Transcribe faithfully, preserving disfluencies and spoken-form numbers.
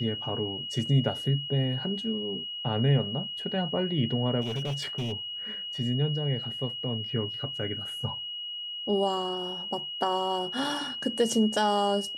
이게 바로 지진이 났을 때 한 주 안에였나? 최대한 빨리 이동하라고 해 가지고 지진 현장에 갔었던 기억이 갑자기 났어. 우와, 맞다. 그때 진짜